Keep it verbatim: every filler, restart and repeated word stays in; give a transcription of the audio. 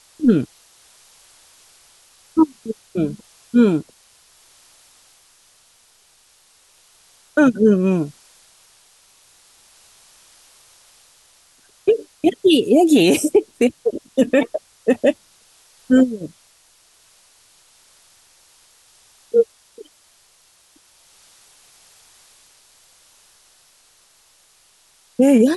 うん。うんうん。うん。うんうんうん。え、ヤギ、ヤギうん。え、ヤ